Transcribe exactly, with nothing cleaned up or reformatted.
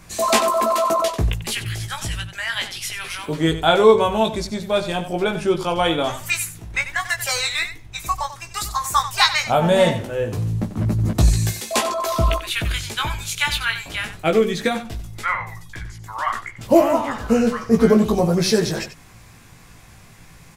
Monsieur le Président, c'est votre mère, elle dit que c'est urgent. Ok, allô maman, qu'est-ce qui se passe? Il y a un problème, je suis au travail là. Mon fils, maintenant que tu es élu, il faut qu'on prie tous ensemble. Dis Amen. Amen. Amen. Monsieur le Président, Niska sur la ligne quatre. Allô Niska? No, it's Barack. Oh, et demande-lui comment va Michel, Jacques.